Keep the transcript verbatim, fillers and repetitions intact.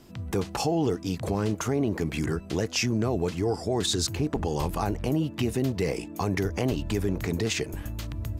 The Polar Equine Training Computer lets you know what your horse is capable of on any given day, under any given condition.